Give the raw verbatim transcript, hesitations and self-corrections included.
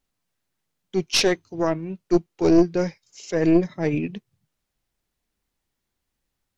To check one, to pull the fell hide.